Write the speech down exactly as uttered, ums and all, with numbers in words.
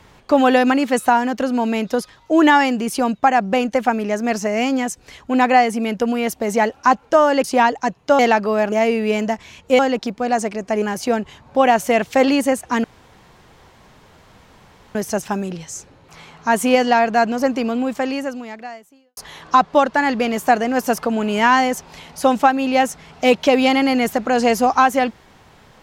Como lo he manifestado en otros momentos, una bendición para veinte familias mercedeñas, un agradecimiento muy especial a todo el social, a toda la Gobernación de Vivienda y a todo el equipo de la Secretaría de Nación por hacer felices a nuestras familias. Así es, la verdad nos sentimos muy felices, muy agradecidos, aportan al bienestar de nuestras comunidades, son familias eh, que vienen en este proceso hacia el